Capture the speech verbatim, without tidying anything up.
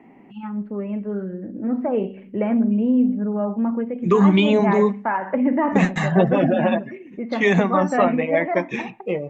Tô indo, não sei, lendo um livro, alguma coisa que vai agregar de Dormindo, fato. Exatamente, eu tô dormindo. Isso é muito tirando a importante. soneca. É.